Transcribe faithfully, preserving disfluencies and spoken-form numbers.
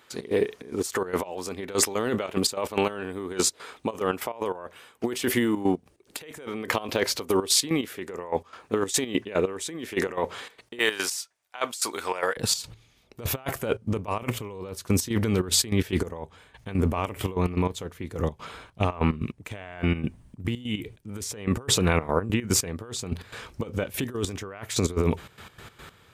It, the story evolves and he does learn about himself and learn who his mother and father are, which if you take that in the context of the Rossini Figaro, the Rossini, yeah, the Rossini Figaro is absolutely hilarious. The fact that the Bartolo that's conceived in the Rossini Figaro and the Bartolo in the Mozart Figaro um, can be the same person and are indeed the same person, but that Figaro's interactions with him